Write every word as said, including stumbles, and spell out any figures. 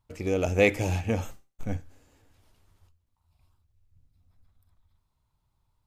partir de las décadas, ¿no?